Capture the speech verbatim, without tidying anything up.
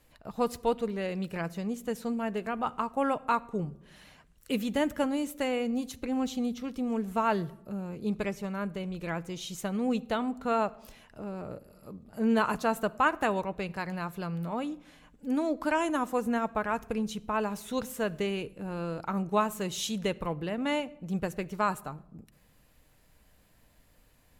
Hotspoturile migraționiste sunt mai degrabă acolo acum. Evident că nu este nici primul și nici ultimul val uh, impresionant de migrație și să nu uităm că uh, în această parte a Europei în care ne aflăm noi, nu Ucraina a fost neapărat principala sursă de uh, angoasă și de probleme din perspectiva asta.